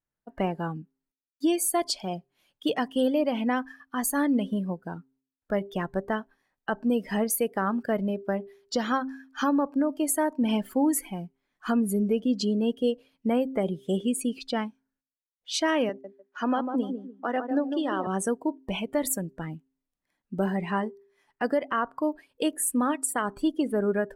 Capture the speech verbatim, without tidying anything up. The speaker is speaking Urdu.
پیغام۔ یہ سچ ہے کہ اکیلے رہنا آسان نہیں ہوگا، پر کیا پتہ اپنے گھر سے کام کرنے پر جہاں ہم اپنوں کے ساتھ محفوظ ہیں، ہم زندگی جینے کے نئے طریقے ہی سیکھ جائیں۔ شاید ہم اپنی اور اپنوں کی آوازوں کو بہتر سن پائیں۔ بہرحال، اگر آپ کو ایک سمارٹ ساتھی کی ضرورت